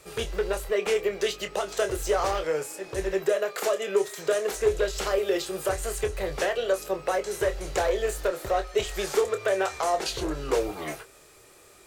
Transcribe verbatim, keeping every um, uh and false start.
Beat mit ner Snare gegen dich, die Punchline des Jahres. In, in, in deiner Quali lobst du deinen Skill gleich heilig und sagst, es gibt kein Battle, das von beiden Seiten geil ist. Dann frag dich, wieso mit deiner Abendschule-Laune.